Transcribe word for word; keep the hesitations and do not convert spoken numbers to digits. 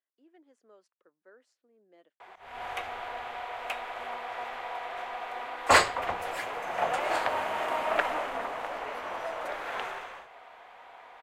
even his most perversely metaphysical.